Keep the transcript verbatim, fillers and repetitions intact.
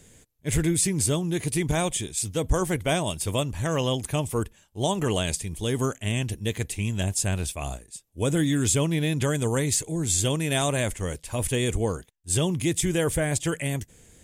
Introducing Zone Nicotine Pouches, the perfect balance of unparalleled comfort, longer-lasting flavor, and nicotine that satisfies. Whether you're zoning in during the race or zoning out after a tough day at work, Zone gets you there faster and